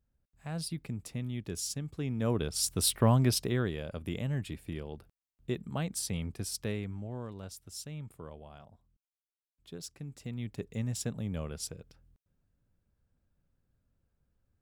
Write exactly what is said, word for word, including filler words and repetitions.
As you continue to simply notice the strongest area of the energy field, it might seem to stay more or less the same for a while. Just continue to innocently notice it.